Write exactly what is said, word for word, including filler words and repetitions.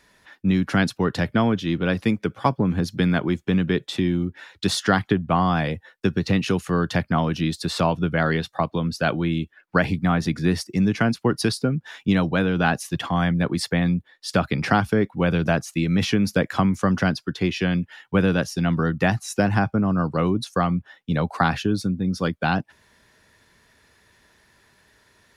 new transport technology. But I think the problem has been that we've been a bit too distracted by the potential for technologies to solve the various problems that we recognize exist in the transport system. You know, whether that's the time that we spend stuck in traffic, whether that's the emissions that come from transportation, whether that's the number of deaths that happen on our roads from, you know, crashes and things like that.